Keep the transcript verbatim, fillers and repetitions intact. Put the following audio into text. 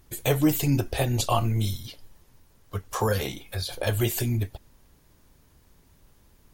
if everything depends on me, but pray as if everything depends